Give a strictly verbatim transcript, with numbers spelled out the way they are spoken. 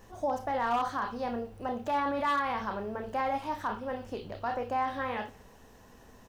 โพสไปแล้วอะค่ะพี่แยมมันมันแก้ไม่ได้อะค่ะมันมันแก้ได้แค่คำที่มันผิดเดี๋ยวก็ไปแก้ให้แล้ว